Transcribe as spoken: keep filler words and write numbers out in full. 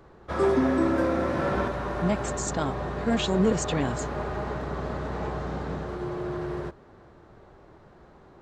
Next stop, Herschel Neustrasse.